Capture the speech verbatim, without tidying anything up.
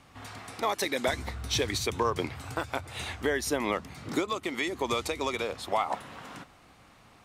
No, I take that back. Chevy Suburban. Very similar. Good looking vehicle though. Take a look at this. Wow.